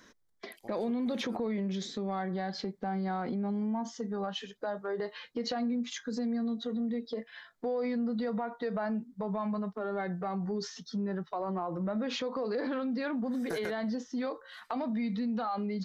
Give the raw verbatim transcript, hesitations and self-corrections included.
Ya onun da çok oyuncusu var gerçekten ya. İnanılmaz seviyorlar çocuklar böyle. Geçen gün küçük kuzenim yanına oturdum, diyor ki bu oyunda diyor bak diyor ben babam bana para verdi. Ben bu skinleri falan aldım. Ben böyle şok oluyorum diyorum. Bunun bir eğlencesi yok ama büyüdüğünde anlayacak.